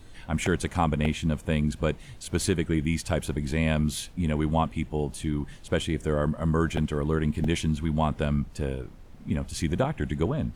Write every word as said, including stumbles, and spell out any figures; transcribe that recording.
I'm sure it's a combination of things, but specifically these types of exams, you know, we want people to, especially if there are emergent or alerting conditions, we want them to, you know, to see the doctor, to go in.